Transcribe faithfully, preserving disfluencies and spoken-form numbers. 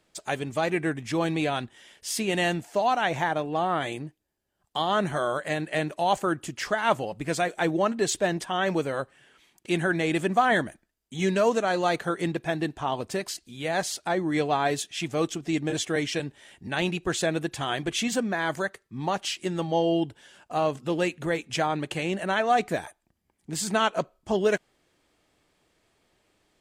I've invited her to join me on C N N, thought I had a line on her and, and offered to travel because I, I wanted to spend time with her in her native environment. You know that I like her independent politics. Yes, I realize she votes with the administration ninety percent of the time, but she's a maverick, much in the mold of the late, great John McCain, and I like that. This is not a political